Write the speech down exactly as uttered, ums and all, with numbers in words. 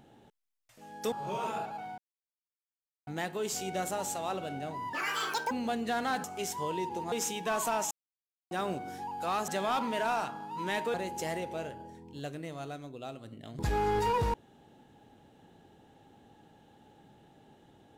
तुम मैं कोई सीधा सा सवाल बन जाऊं, तुम बन जाना इस होली तुम्हारी सीधा सा जाऊं, काश जवाब मेरा मैं कोई चेहरे पर लगने वाला मैं गुलाल बन जाऊं।